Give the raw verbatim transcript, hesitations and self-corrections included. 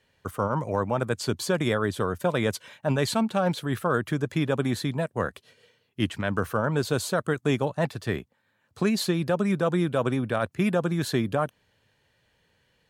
firm or one of its subsidiaries or affiliates, and they sometimes refer to the P W C network. Each member firm is a separate legal entity. Please see w w w dot p w c dot com.